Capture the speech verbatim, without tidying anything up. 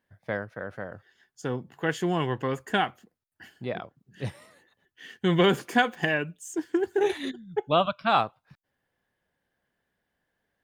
Fair, fair, fair. So, question one, we're both Cup. Yeah. We're both Cup heads. Love a Cup.